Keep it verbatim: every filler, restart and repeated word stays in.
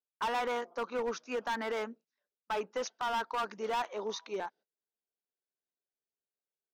Hala ere, toki guztietan ere, baitezpadakoak dira eguzkia.